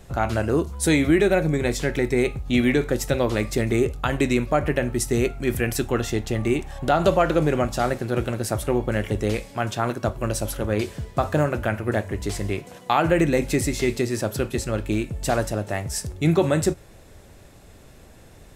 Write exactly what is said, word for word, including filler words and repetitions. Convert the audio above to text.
కారణాలు. సో ఈ వీడియో కనుక మీకు నచ్చినట్లయితే ఈ వీడియో ఖచ్చితంగా ఒక లైక్ చేయండి. అండ్ ఇది ఇంపార్టెంట్ అనిపిస్తే మీ ఫ్రెండ్స్కి కూడా షేర్ చేయండి. దాంతో పాటుగా మీరు మన ఛానల్కి ఇంతవరకు కనుక సబ్స్క్రైబ్ అయినట్లయితే మన ఛానల్కి తప్పకుండా సబ్స్క్రైబ్ అయ్యి పక్కనే ఉన్న గంట కూడా యాక్టివేట్ చేసేయండి. ఆల్రెడీ లైక్ చేసి షేర్ చేసి సబ్స్క్రైబ్ చేసిన వారికి చాలా చాలా థ్యాంక్స్. ఇంకో మంచి